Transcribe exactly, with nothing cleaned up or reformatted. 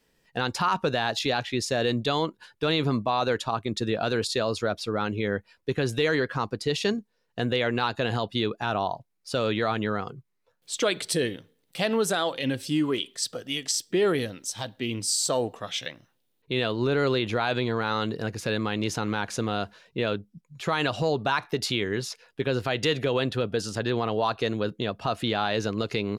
And on top of that, she actually said, and don't don't even bother talking to the other sales reps around here because they're your competition and they are not going to help you at all. So you're on your own. Strike two. Ken was out in a few weeks, but the experience had been soul-crushing. You know, literally driving around, like I said, in my Nissan Maxima, you know, trying to hold back the tears because if I did go into a business, I didn't want to walk in with, you know, puffy eyes and looking